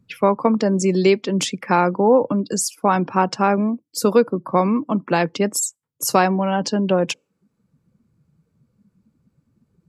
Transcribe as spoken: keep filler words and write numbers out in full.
vorkommt, denn sie lebt in Chicago und ist vor ein paar Tagen zurückgekommen und bleibt jetzt zwei Monate in Deutschland.